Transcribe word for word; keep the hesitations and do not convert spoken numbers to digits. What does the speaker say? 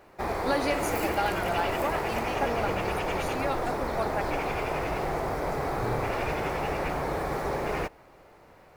L'Agència Catalana de l'Aigua indica que la modificació no comporta